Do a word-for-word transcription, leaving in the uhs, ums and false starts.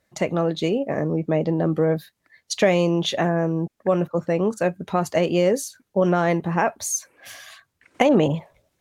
technology, and we've made a number of strange and wonderful things over the past eight years, or nine perhaps. Amy,